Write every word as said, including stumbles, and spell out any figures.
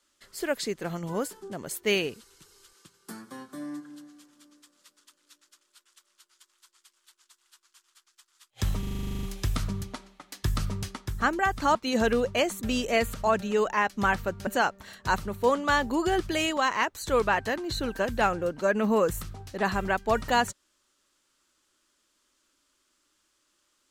सुरक्षित रहनुहोस्। नमस्ते। हाम्रा थप तीहरू एसबीएस अडियो एप मार्फत पनि आफ्नो फोनमा गुगल प्ले वा एप स्टोरबाट निशुल्क डाउनलोड गर्नुहोस् र हाम्रा पोडकास्ट